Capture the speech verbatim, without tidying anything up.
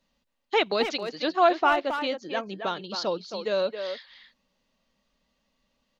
它也不会禁止，就是它会发一个贴纸让你把你手机的